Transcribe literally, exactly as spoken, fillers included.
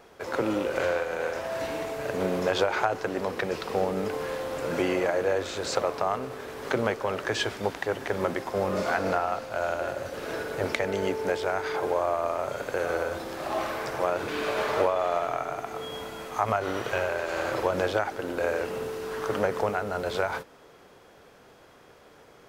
كل النجاحات اللي ممكن تكون بعلاج السرطان، كل ما يكون الكشف مبكر كل ما بيكون عندنا إمكانية نجاح و وعمل ونجاح، كل ما يكون عندنا نجاح